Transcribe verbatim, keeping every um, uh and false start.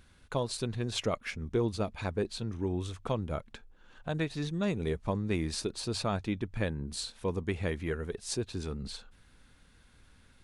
Constant instruction builds up habits and rules of conduct, and it is mainly upon these that society depends for the behavior of its citizens.